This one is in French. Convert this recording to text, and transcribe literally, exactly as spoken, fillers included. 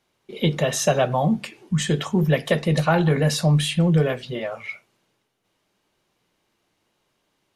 est à Salamanque, où se trouve la cathédrale de l'Assomption de la Vierge.